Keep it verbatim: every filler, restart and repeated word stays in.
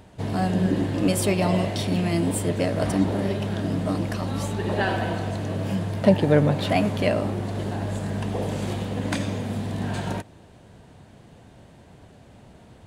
Um, Mister Young-Woo Kim and Sylvia Rosenberg and Ron Kops. Thank you very much. Thank you.